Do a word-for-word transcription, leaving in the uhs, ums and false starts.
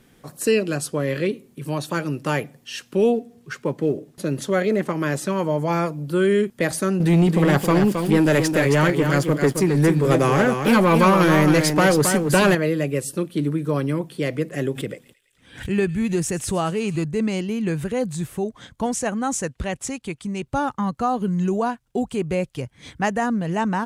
Sortir de la soirée, ils vont se faire une tête. Je suis pour ou je suis pas pour. C'est une soirée d'information. On va voir deux personnes d'Unis pour la Faune qui viennent de l'extérieur, qui est François Petit et Luc Brodeur. Et on va avoir un expert aussi dans la vallée de la Gatineau, qui est Louis Gagnon, qui habite à l'Eau-Québec. Le but de cette soirée est de démêler le vrai du faux concernant cette pratique qui n'est pas encore une loi au Québec. Madame Lamarche